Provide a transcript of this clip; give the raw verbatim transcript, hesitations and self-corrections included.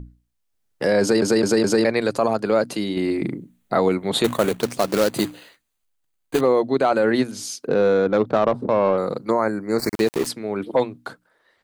آه، زي زي زي زي الأغاني اللي طالعة دلوقتي، أو الموسيقى اللي بتطلع دلوقتي تبقى موجودة على الريلز. آه، لو تعرفها، نوع الميوزك ديت اسمه الفونك.